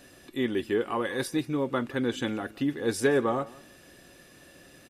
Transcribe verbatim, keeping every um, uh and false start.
ähnliche, aber er ist nicht nur beim Tennis Channel aktiv, er ist selber